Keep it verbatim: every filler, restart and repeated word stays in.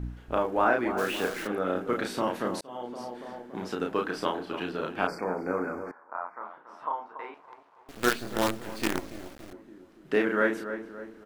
uh, why we worship from the book of Psalms, from Psalms, I almost said the book of Psalms, which is a pastoral no-no. Uh, from Psalms eight, verses one to two. David writes,